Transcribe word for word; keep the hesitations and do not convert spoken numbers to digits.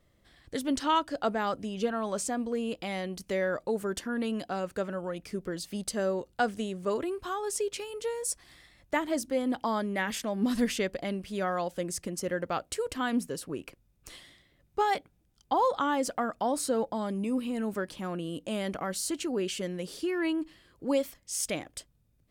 There's been talk about the General Assembly and their overturning of Governor Roy Cooper's veto of the voting policy changes. That has been on national mothership N P R All Things Considered about two times this week. But all eyes are also on New Hanover County and our situation, the hearing with Stamped.